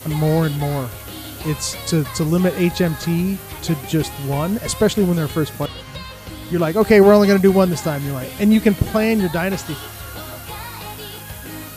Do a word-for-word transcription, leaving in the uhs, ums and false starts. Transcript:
more and more. It's to, to limit H M T to just one, especially when they're first play. You're like, okay, we're only going to do one this time. You're like, and you can plan your dynasty.